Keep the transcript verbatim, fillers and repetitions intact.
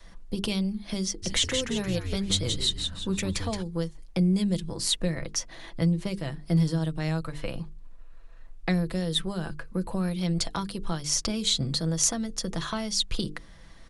begin his extraordinary adventures, which are told with inimitable spirit and vigor in his autobiography. Arago's work required him to occupy stations on the summits of the highest peak,